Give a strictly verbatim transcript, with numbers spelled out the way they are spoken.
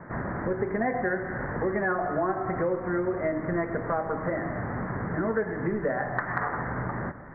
With the connector, we're going to want to go through and connect the proper pin. In order to do that,